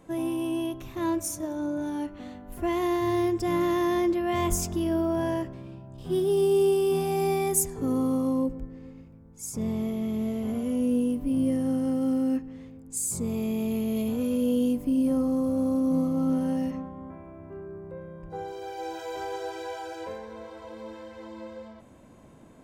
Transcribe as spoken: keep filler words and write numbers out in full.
Counselor, friend and rescuer, He is hope, Savior, Savior.